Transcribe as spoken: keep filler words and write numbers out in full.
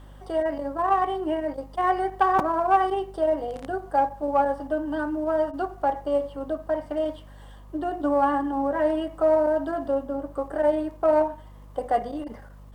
Теле варенье, кели тава летели, ду капуаз, ду намуаз, ду парпечу, ду парсвеч, ду дуану раико, ду ду дурку краипо. Така дивно.